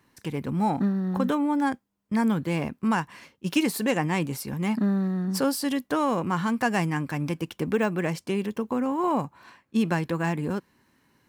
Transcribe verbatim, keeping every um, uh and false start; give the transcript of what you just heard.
ですけれども、うん、子供ななので、まあ、生きる術がないですよね。うん、そうすると、まあ、繁華街なんかに出てきてブラブラしているところをいいバイトがあるよ、